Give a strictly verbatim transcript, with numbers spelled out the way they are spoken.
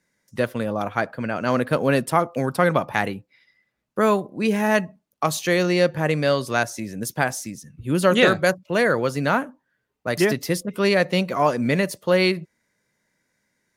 definitely a lot of hype coming out. Now, when it when it talk when we're talking about Patty, bro, we had Australia Patty Mills last season, this past season. He was our yeah. third best player, was he not? Like yeah. statistically, I think all minutes played,